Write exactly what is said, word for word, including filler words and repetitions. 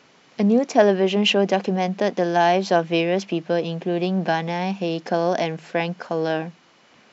a new television show documented the lives of various people including Bani Haykal and Frank Cloutier